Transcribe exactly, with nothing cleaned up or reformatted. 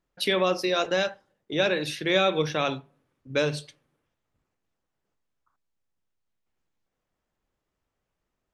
अच्छी आवाज से याद है यार, श्रेया घोषाल, बेस्ट।